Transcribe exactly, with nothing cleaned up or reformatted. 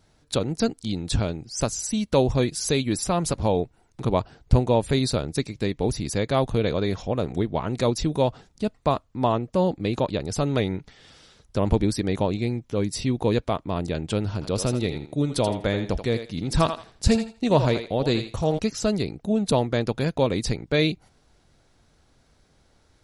準則延長實施到去四月三十號。佢話通過非常積極地保持社交距離，我哋可能會挽救超過一百萬多美國人嘅生命。特朗普表示，美國已經對超過一百萬人進行咗新型冠狀病毒嘅檢測，稱呢個係我哋抗擊新型冠狀病毒嘅一個里程碑。